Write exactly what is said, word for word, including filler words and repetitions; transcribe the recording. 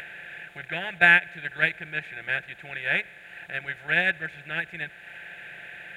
We've gone back to the Great Commission in Matthew twenty-eight, and we've read verses nineteen and